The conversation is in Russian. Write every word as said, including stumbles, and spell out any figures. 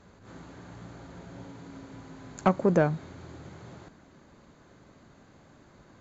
а куда